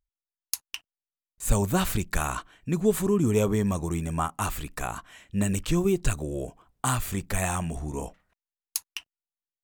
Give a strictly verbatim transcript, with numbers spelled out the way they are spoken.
South Africa niguo bũrũri ũrĩa wĩ magũrũ-inĩ ma Africa na nĩkĩo wĩtagwo Africa ya mũhuro.